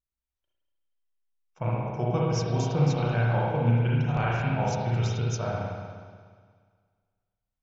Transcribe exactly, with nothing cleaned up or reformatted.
Von Oktober bis Ostern soll der Gauko mit Winterreifen ausgerüstet sein.